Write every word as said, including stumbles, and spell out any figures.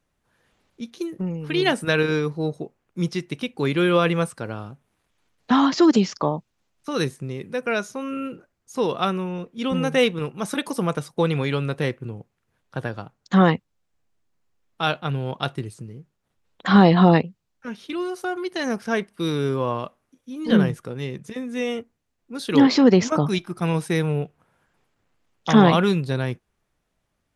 いき、うんうん。フリーランスになる方法、道って結構いろいろありますから、ああ、そうですか。そうですね。だから、そん、そう、あの、いろんなタうん。イプの、まあ、それこそまたそこにもいろんなタイプの方が、はい。あ、あの、あってですね。はい、はい。あひろよさんみたいなタイプはいいんじゃないでうん。すかね。全然、むしあ、ろそうですか。うまくいく可能性も、あの、あはい。るんじゃない